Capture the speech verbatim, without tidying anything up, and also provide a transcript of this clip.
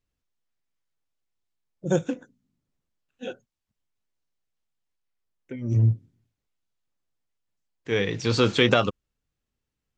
嗯，对，就是最大的。